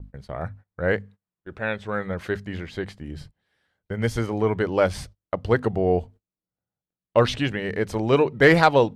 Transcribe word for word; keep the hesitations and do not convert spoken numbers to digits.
parents are, right? Your parents were in their fifties or sixties, then this is a little bit less applicable. Or excuse me, it's a little, they have a